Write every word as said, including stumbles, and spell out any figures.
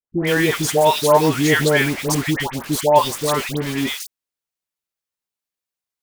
Community of Sioux Falls, for all those years, man, many people from Sioux Falls, the surrounding community,